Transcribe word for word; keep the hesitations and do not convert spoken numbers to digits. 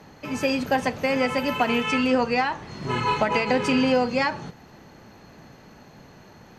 इसे यूज कर सकते हैं जैसे कि पनीर चिल्ली हो गया, पोटैटो चिल्ली हो गया,